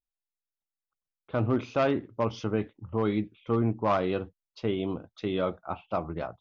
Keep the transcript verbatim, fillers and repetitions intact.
Canhwyllau Bolsiefic Rhwyd llwyn gwair, teim, taeog a llafliad.